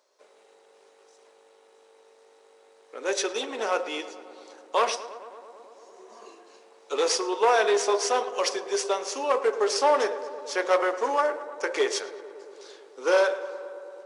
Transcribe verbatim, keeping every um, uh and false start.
Prandaj qëllimi në hadith është Resulullah alayhi sallam është i distancuar për personit që ka vepruar të keqen. Dhe